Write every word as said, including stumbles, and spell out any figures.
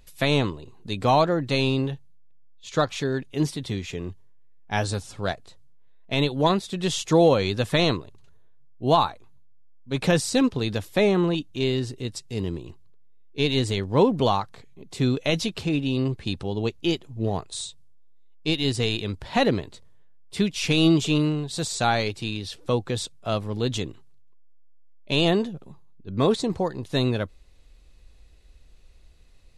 family, the God-ordained, structured institution, as a threat. And it wants to destroy the family. Why? Because simply the family is its enemy. It is a roadblock to educating people the way it wants. It is an impediment to changing society's focus of religion. And the most important thing that a